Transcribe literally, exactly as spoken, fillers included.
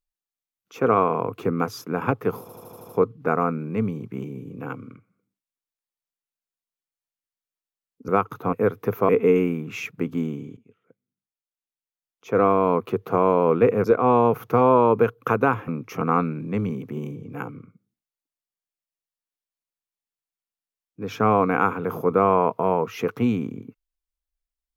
چرا که مصلحت خود در آن نمی بینم. وقتا ارتفاع عیش بگیر، چرا که طالع ز آفتاب قدح چنان نمی بینم. نشان اهل خدا عاشقی،